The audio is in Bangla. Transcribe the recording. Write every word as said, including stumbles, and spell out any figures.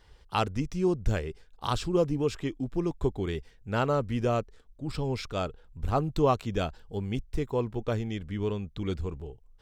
আর দ্বিতীয় অধ্যায়ে আশুরা দিবসকে উপলক্ষ করে নানা বিদআত, কুসংস্কার, ভ্রান্ত আকিদা ও মিথ্যে কল্পকাহিনীর বিবরণ তুলে ধরব